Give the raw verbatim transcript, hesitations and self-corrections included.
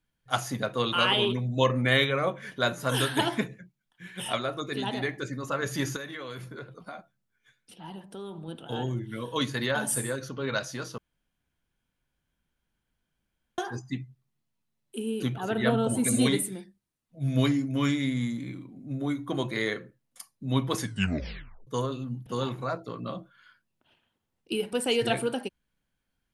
Así está todo el rato con un Ay. humor negro, lanzándote, hablándote en Claro. indirecto, así no sabes si es serio o es de verdad. Claro, es todo muy raro. Uy, no. Uy, sería As sería supergracioso. Es tip Y tipo, a ver, no, serían no, como sí, que sí, muy decime. muy muy muy como que muy positivo todo el todo el Claro. rato, ¿no? Y después hay otras Sería frutas que